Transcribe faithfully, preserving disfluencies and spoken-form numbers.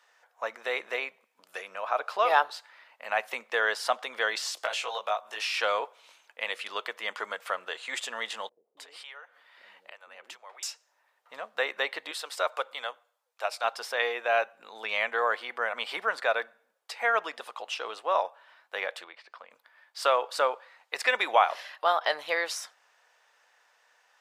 Like, they, they, they know how to close. Yeah. And I think there is something very special about this show. And if you look at the improvement from the Houston Regional to here, and then they have two more weeks, you know, they, they could do some stuff. But, you know, that's not to say that Leander or Hebron, I mean, Hebron's got a terribly difficult show as well. They got two weeks to clean. So, so it's going to be wild. Well, and here's